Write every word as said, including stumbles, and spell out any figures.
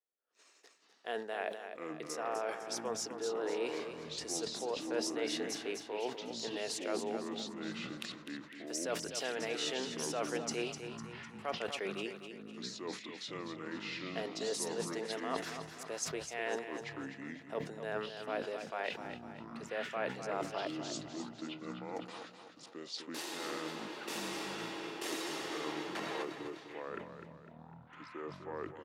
and that it's our responsibility to support First Nations people in their struggle for self-determination, sovereignty, proper treaty, and just lifting them up as best we can, helping them fight their fight, because their fight is our fight. Their fight